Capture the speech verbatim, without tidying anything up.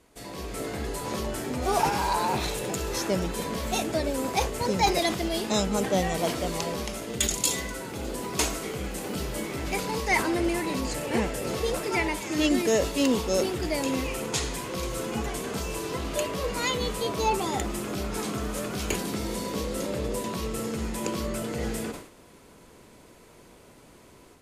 してみて。え、どれを？え、本体狙ってもいい？うん、本体狙ってもいい。え、本体あの緑でしょ？うん。ピンクじゃなくてピンク、ピンク。ピンクだよね。ピンク毎日出る。